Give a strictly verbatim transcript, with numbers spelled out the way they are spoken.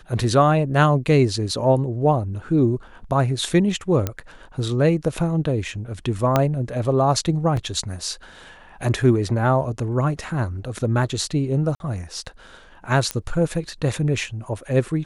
and his eye now gazes on one who, by his finished work, has laid the foundation of divine and everlasting righteousness, and who is now at the right hand of the Majesty in the highest, as the perfect definition of every